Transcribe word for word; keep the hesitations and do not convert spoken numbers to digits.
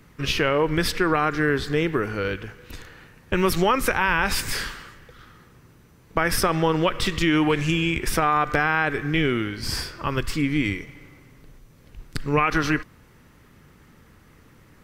show, Mister Rogers' Neighborhood, and was once asked by someone what to do when he saw bad news on the T V. Rogers replied,